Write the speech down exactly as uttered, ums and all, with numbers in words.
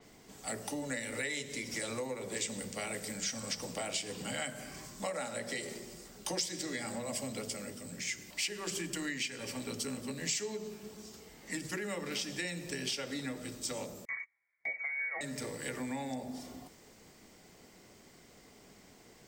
Alcune reti che allora adesso mi pare che non sono scomparse, ma morale che costituiamo la Fondazione Con il Sud. Si costituisce la Fondazione Con il Sud, il primo presidente è Savino Pezzotto, era un uomo